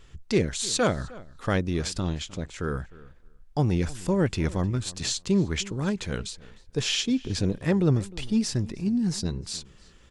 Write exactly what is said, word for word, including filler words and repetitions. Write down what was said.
"Dear sir," cried the astonished lecturer, "on the authority of our most distinguished writers, the sheep is an emblem of peace and innocence.